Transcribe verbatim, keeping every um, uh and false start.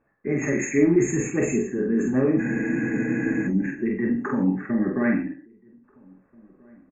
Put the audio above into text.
It's extremely suspicious that there's no information that didn't come from a brain.